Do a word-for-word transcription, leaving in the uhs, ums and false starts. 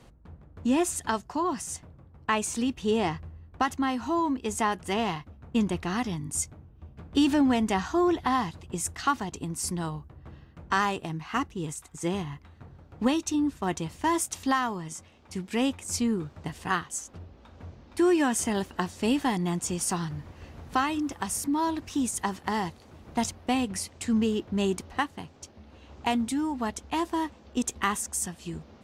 Yes, of course. I sleep here, but my home is out there, in the gardens. Even when the whole earth is covered in snow, I am happiest there, waiting for the first flowers to break through the frost. Do yourself a favor, Nancy-san. Find a small piece of earth that begs to be made perfect, and do whatever it asks of you.